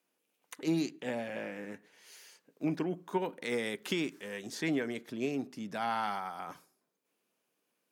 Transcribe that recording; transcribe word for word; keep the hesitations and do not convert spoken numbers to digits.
E eh, un trucco eh, che eh, insegno ai miei clienti da